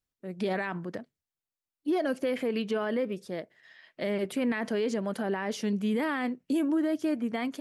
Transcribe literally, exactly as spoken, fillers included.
گرم بوده. یه نکته خیلی جالبی که توی نتایج مطالعهشون دیدن این بوده که دیدن که